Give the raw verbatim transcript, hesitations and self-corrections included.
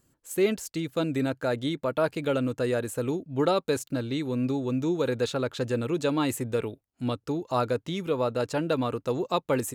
Saint Stephen ದಿನಕ್ಕಾಗಿ ಪಟಾಕಿಗಳನ್ನು ತಯಾರಿಸಲು ಬುಡಾಪೆಸ್ಟ್ನಲ್ಲಿ ಒಂದು ಒಂದೂವರೆ ದಶಲಕ್ಷ ಜನರು ಜಮಾಯಿಸಿದ್ದರು ಮತ್ತು ಆಗ ತೀವ್ರವಾದ ಚಂಡಮಾರುತವು ಅಪ್ಪಳಿಸಿತು.